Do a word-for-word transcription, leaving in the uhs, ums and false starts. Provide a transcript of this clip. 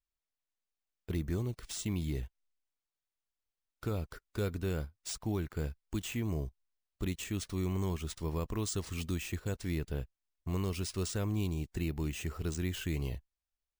Ребенок в семье. Как, когда, сколько, почему? Предчувствую множество вопросов, ждущих ответа, множество сомнений, требующих разрешения.